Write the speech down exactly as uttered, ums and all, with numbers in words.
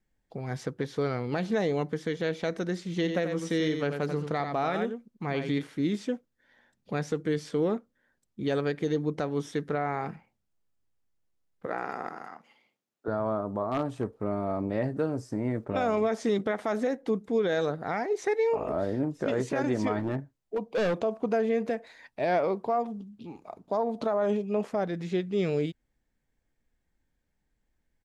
com essa pessoa, não. Imagina aí, uma pessoa já é chata desse jeito, aí você vai fazer um trabalho mais difícil com essa pessoa e ela vai querer botar você pra, pra... Pra baixa, pra merda, assim, Não, pra. assim, pra fazer tudo por ela. Aí seria um... Aí, não- Se, aí se, tá a- se- demais, né? o, é, o tópico da gente é, é o qual, qual trabalho a gente não faria de jeito nenhum. E